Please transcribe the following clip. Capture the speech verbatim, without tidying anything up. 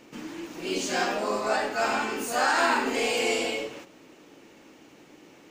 We shall overcome someday.